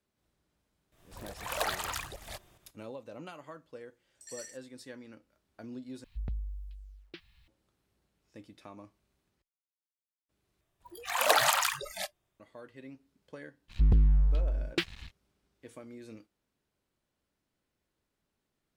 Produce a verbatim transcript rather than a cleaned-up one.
It's nice and stable. And I love that. I'm not a hard player, but as you can see, I mean, I'm using... Thank you, Tama. A hard-hitting player, but if I'm using